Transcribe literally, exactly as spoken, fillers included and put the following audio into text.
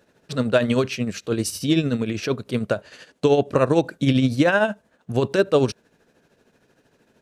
да, не очень, что ли, сильным или еще каким-то, то пророк Илия, вот это уже